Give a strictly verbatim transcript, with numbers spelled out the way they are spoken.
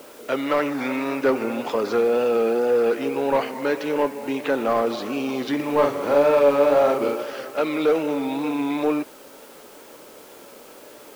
أم عندهم خزائن رحمة ربك العزيز الوهاب أم لهم ملك